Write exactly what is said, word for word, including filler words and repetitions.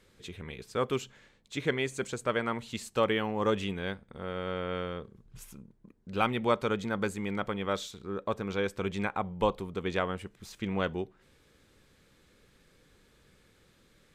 Ciche miejsce. Otóż Ciche miejsce przedstawia nam historię rodziny. Dla mnie była to rodzina bezimienna, ponieważ o tym, że jest to rodzina Abbotów, dowiedziałem się z Filmwebu.